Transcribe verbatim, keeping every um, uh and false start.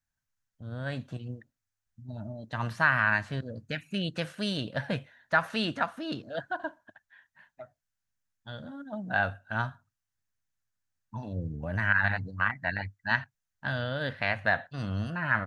เอ้ยจริงเออเออจอมซ่านะชื่อเจฟฟี่เจฟฟี่เอ้ยจอฟฟี่จอฟฟี่เออเออแบบเนาะโอ้โหหน้าร้ายแต่แรกนะเออแคสแบบอืมหน้า